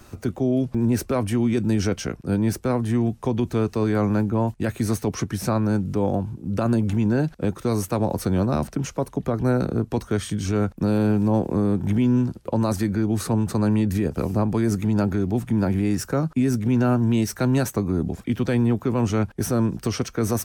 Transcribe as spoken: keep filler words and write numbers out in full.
artykułu nie sprawdził jednej rzeczy. Nie sprawdził kodu terytorialnego, jaki został przypisany do danej gminy, która została oceniona, a w tym przypadku pragnę podkreślić, że no, gmin o nazwie Grybów są co najmniej dwie, prawda? Bo jest gmina Grybów, gmina wiejska i jest gmina miejska, miasto Grybów. I tutaj nie ukrywam, że jestem troszeczkę zaskoczony